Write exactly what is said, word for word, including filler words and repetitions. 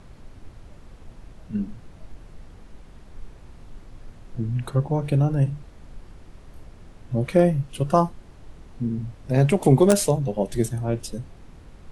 음. 음, 그럴 것 같긴 하네. 오케이, 좋다. 음, 내가 좀 궁금했어. 너가 어떻게 생각할지.